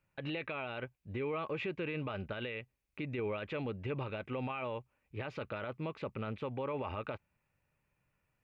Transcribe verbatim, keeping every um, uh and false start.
आदल्या काळार देवळां अशे तरेन बांदताले की देवळाच्या मध्यभागांतलो माळो ह्या सकारात्मक सपनांचो बरो वाहक आसता।